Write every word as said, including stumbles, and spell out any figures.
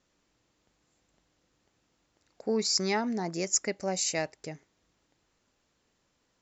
кусь ням на детской площадке